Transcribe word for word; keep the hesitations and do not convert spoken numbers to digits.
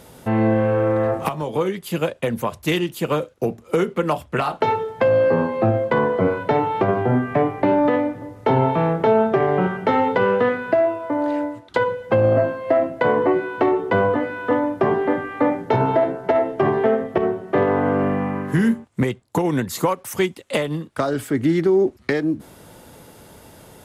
Am Röllkere en vertelkere op opener blad. Hu met konens Gottfried en Kalfe Guido en